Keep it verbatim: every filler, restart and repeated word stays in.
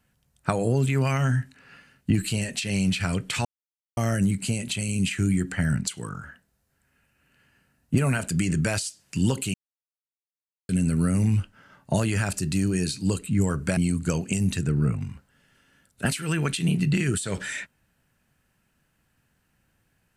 how old you are. You can't change how tall you are, and you can't change who your parents were. You don't have to be the best looking person in the room. All you have to do is look your best when you go into the room. That's really what you need to do. So